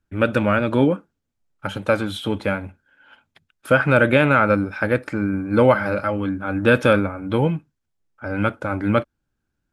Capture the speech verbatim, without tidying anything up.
مادة معينة جوه عشان تعزل الصوت يعني. فاحنا رجعنا على الحاجات اللوحة او ال- على الداتا اللي عندهم، على المكتب عند المكتب.